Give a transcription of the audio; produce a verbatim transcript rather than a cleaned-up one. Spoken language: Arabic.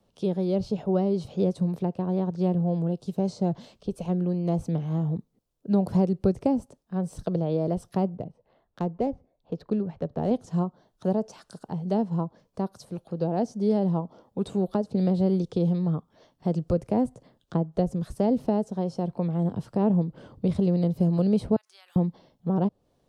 كيغير شي حوايج في حياتهم في لاكارير ديالهم ولا كيفاش كيتعاملوا الناس معاهم. دونك في هذا البودكاست غنستقبل عيالات قادات قادات حيت كل وحده بطريقتها قدرت تحقق اهدافها، طاقت في القدرات ديالها وتفوقات في المجال اللي كيهمها. في هذا البودكاست قادات مختلفات غيشاركوا معنا افكارهم ويخليونا نفهموا المشوار ديالهم.